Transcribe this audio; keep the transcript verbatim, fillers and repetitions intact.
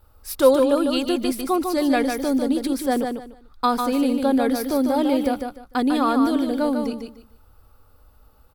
స్టోర్లో ఏదో discount sale నడుస్తోందని చూశాను. ఆ సేల్ ఇంకా నడుస్తోందా లేదా అని ఆందోళనగా ఉంది.